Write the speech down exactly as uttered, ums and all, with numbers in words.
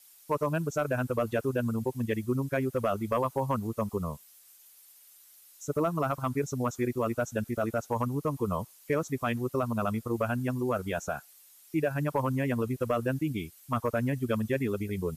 Potongan besar dahan tebal jatuh dan menumpuk menjadi gunung kayu tebal di bawah pohon wutong kuno. Setelah melahap hampir semua spiritualitas dan vitalitas pohon wutong kuno, Chaos Divine Wood telah mengalami perubahan yang luar biasa. Tidak hanya pohonnya yang lebih tebal dan tinggi, mahkotanya juga menjadi lebih rimbun.